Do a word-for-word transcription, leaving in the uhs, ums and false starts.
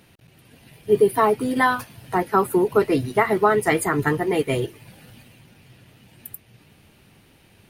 你哋快啲啦!大舅父佢哋而家喺灣仔站等緊你哋